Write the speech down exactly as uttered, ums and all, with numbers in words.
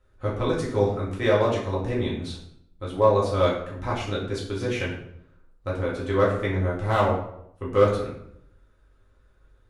Her political and theological opinions, as well as her compassionate disposition, led her to do everything in her power for Burton.